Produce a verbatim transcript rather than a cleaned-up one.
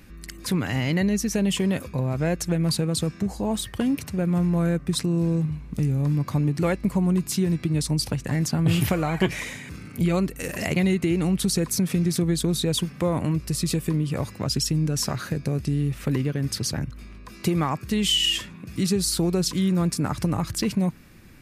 Zum einen ist es eine schöne Arbeit, wenn man selber so ein Buch rausbringt, wenn man mal ein bisschen, ja, man kann mit Leuten kommunizieren. Ich bin ja sonst recht einsam im Verlag. Ja, und eigene Ideen umzusetzen, finde ich sowieso sehr super und das ist ja für mich auch quasi Sinn der Sache, da die Verlegerin zu sein. Thematisch ist es so, dass ich neunzehnhundertachtundachtzig noch